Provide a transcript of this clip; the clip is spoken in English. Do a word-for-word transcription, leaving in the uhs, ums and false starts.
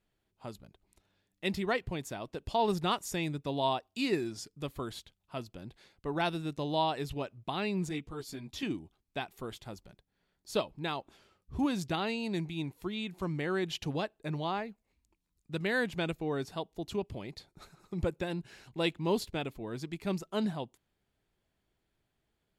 husband. N T Wright points out that Paul is not saying that the law is the first husband, but rather that the law is what binds a person to that first husband. So, now, who is dying and being freed from marriage to what and why? The marriage metaphor is helpful to a point, but then, like most metaphors, it becomes unhelpful